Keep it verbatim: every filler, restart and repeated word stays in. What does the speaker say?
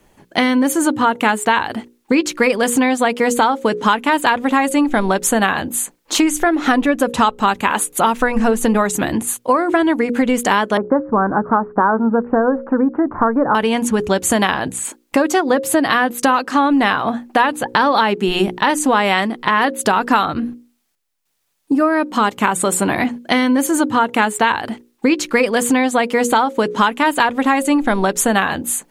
And this is a podcast ad. Reach great listeners like yourself with podcast advertising from Libsyn Ads. Choose from hundreds of top podcasts offering host endorsements, or run a reproduced ad like this one across thousands of shows to reach your target audience with Libsyn Ads. Go to libsyn ads dot com now. That's L I B S Y N ads dot com. You're a podcast listener, and this is a podcast ad. Reach great listeners like yourself with podcast advertising from Libsyn Ads.